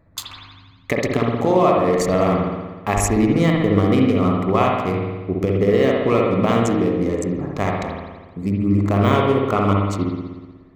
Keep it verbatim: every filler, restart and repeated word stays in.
Katika mkoa wa Dar es Salaam, asilimia themanini ya watu wake hupendelea kula vibanzi vya viazi mbatata vijulikanavyo kama chips.